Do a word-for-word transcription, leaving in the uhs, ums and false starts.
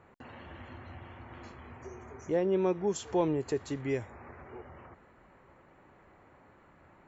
Я не могу вспомнить о тебе.